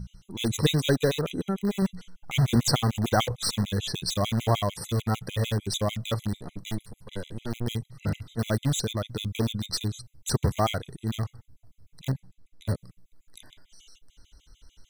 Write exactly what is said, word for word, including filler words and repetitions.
like things like that. You know what I mean? Sometimes without some of that shit, so I know how it's not to have it, so I'm definitely gonna be for that. You know what I mean? And, and like you said, like the ability to to provide it. You know. Yeah.